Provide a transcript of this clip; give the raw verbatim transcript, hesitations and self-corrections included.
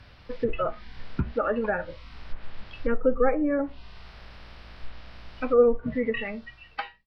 Let's do up. No, let's do radical. Now click right here. That's a little computer thing.